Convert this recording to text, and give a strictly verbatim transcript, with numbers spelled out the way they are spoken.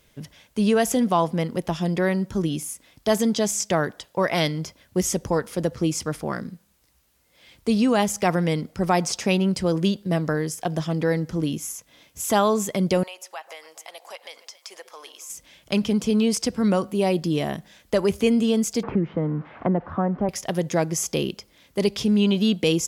The U S involvement with the Honduran police doesn't just start or end with support for the police reform. The U S government provides training to elite members of the Honduran police, sells and donates weapons and equipment to the police, and continues to promote the idea that within the institution and the context of a drug state, that a community-based